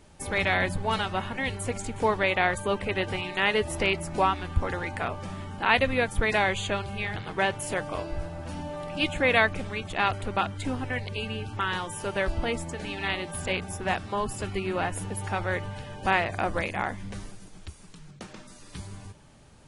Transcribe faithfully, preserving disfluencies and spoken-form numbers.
This radar is one of one hundred sixty-four radars located in the United States, Guam, and Puerto Rico. The I W X radar is shown here in the red circle. Each radar can reach out to about two hundred eighty miles, so they're placed in the United States so that most of the U S is covered by a radar.